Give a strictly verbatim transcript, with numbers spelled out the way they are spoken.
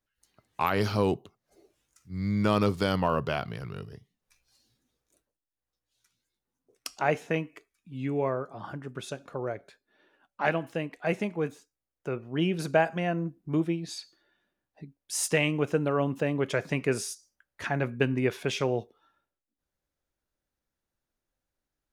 I hope none of them are a Batman movie. I think you are one hundred percent correct. I don't think, I think with the Reeves Batman movies staying within their own thing, which I think has kind of been the official